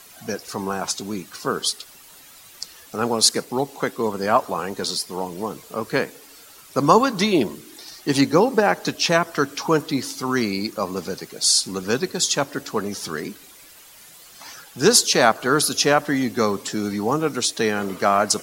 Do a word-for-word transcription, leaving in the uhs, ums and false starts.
bit from last week first. And I'm going to skip real quick over the outline because it's the wrong one. Okay. The Moedim. If you go back to chapter twenty-three of Leviticus, Leviticus chapter twenty-three, this chapter is the chapter you go to if you want to understand God's